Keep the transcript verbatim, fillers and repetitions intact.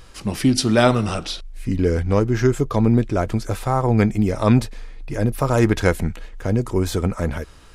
noch viel zu lernen hat. Viele Neubischöfe kommen mit Leitungserfahrungen in ihr Amt, die eine Pfarrei betreffen, keine größeren Einheiten.